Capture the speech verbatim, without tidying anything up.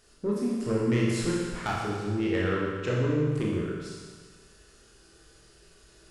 Lizzie Flynn made swift passes in the air with juggling fingers.